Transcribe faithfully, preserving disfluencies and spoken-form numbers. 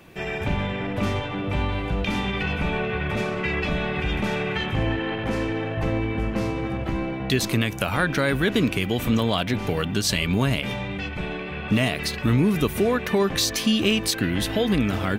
Disconnect the hard drive ribbon cable from the logic board the same way. Next, remove the four Torx T eight screws holding the hard